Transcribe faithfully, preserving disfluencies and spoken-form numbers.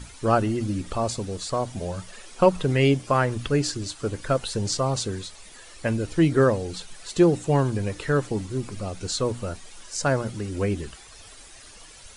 Roddy, the possible sophomore, helped to make fine places for the cups and saucers, and the three girls, still formed in a careful group about the sofa, silently waited.